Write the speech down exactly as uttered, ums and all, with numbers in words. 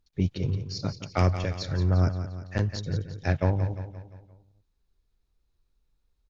speaking, such objects are not tensors at all.